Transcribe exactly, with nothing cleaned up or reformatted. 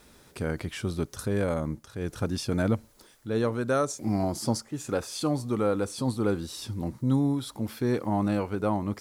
quelque chose de très, euh, très traditionnel. L'Ayurveda, en sanskrit, c'est la science de la, la science de la vie. Donc nous, ce qu'on fait en Ayurveda, en